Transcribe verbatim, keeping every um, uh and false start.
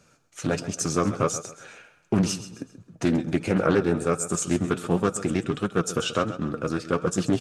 vielleicht nicht zusammenpasst. Und ich, den, wir kennen alle den Satz, das Leben wird vorwärts gelebt und rückwärts verstanden. Also ich glaube, als ich mich